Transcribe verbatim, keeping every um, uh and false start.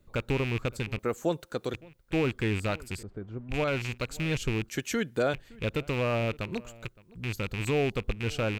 в котором их оценят. Например, фонд, который только из акций состоит. Бывает же так смешивают чуть-чуть, да, и от этого там, ну, как, не знаю, там золото подмешали,